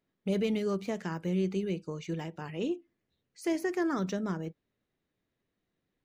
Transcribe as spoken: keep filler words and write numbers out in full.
လွယ်ပင်တွေကိုဖြတ်ကာဘယ်ရီသီးတွေကိုယူလိုက်ပါတယ်။ဆယ်စက္ကန့်လောက်အတွင်းမှာပဲ